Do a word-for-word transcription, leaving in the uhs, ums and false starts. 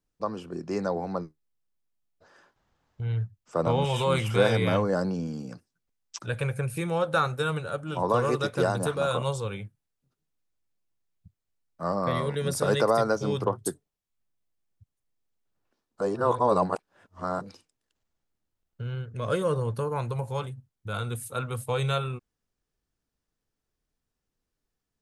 ده مش بايدينا وهم. مم. فانا هو مش موضوع مش اجباري فاهم اوي يعني. يعني. لكن كان في مواد عندنا من قبل موضوع القرار ده غتت كانت يعني احنا بتبقى خ... نظري. كان يقول اه لي من مثلا ساعتها بقى اكتب لازم تروح كود. تك- تلاقيه اه ده عمال- ها- مم. ما ايوه، ده طبعا ده مقالي، ده عندي في قلب فاينل.